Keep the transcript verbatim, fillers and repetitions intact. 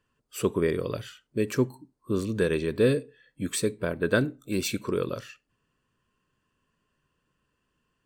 sokuveriyorlar ve çok hızlı derecede yüksek perdeden ilişki kuruyorlar.